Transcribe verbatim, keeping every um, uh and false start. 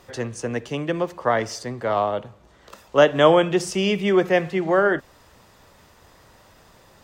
in the kingdom of Christ and God. Let no one deceive you with empty words,